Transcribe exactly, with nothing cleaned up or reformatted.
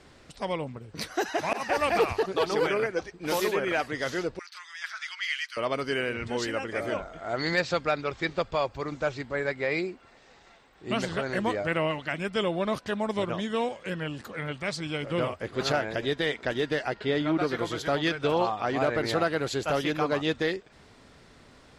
estaba el hombre. ¡Va la pelota! No, no, Seguro que no, no tiene ni la aplicación. Después de todo lo que viaja, digo Miguelito. Ahora no tiene en el móvil la aplicación. A mí me soplan doscientos pavos por un taxi para ir de aquí a ahí. No, si hemos, pero Cañete, lo bueno es que hemos dormido no. en, el, en el taxi ya y todo. No, escucha, ah, Cañete, Cañete, aquí hay uno que nos está oyendo. Ah, hay una persona mía. que nos está oyendo, Cañete.